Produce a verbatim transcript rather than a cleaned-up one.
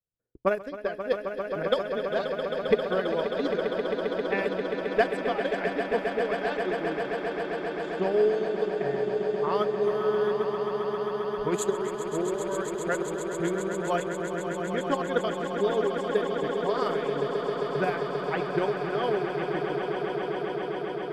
But I think that's it. And I don't think that hit very well either. And that's about it. I think before that it was Soul and Onward, Toy Story four, Incredibles two. Like, you're talking about slow and steady decline that I don't know if